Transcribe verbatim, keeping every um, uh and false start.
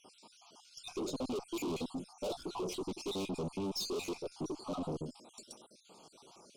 There's only a few of them, that's because of the king and means of the economy.